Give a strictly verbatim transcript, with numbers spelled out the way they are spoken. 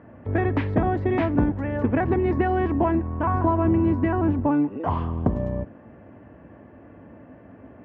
Перед все серьезно, ты вряд ли мне сделаешь больно, словами не сделаешь больно.